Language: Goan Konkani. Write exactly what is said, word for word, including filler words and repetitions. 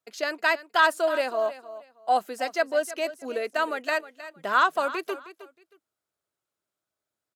इलेक्शन काय कासोव रे हो. ऑफिसाचे बसकेंत उलयता म्हटल्यार धा फावटीं तूं